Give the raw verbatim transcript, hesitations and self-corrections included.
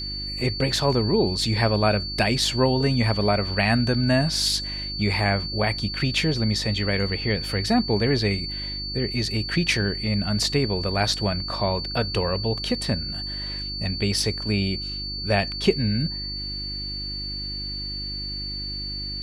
it breaks all the rules. You have a lot of dice rolling, you have a lot of randomness, you have wacky creatures. Let me send you right over here. For example, there is a there is a creature in Unstable, the last one, called Adorable Kitten. And basically that kitten